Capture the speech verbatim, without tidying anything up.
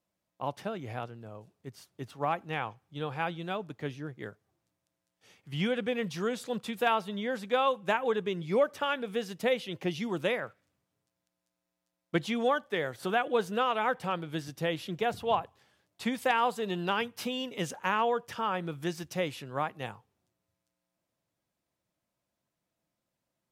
I'll tell you how to know. It's, it's right now. You know how you know? Because you're here. If you had been in Jerusalem two thousand years ago, that would have been your time of visitation because you were there. But you weren't there, so that was not our time of visitation. Guess what? two thousand nineteen is our time of visitation right now.